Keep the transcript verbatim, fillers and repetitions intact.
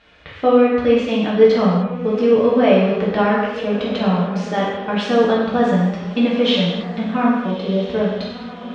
Forward placing of the tone will do away with the dark throated tones that are so unpleasant, inefficient, and harmful to your throat.